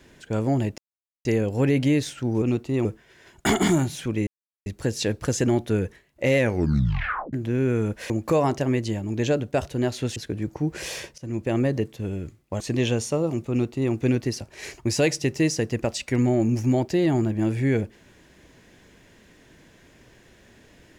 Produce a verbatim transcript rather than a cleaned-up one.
Parce qu'avant, on a été relégué sous noté sous les pré- précédentes ères de euh, corps intermédiaire. Donc déjà de partenaires sociaux, parce que du coup, ça nous permet d'être... Euh, voilà, c'est déjà ça, on peut noter, on peut noter ça. Donc c'est vrai que cet été, ça a été particulièrement mouvementé. On a bien vu... Euh,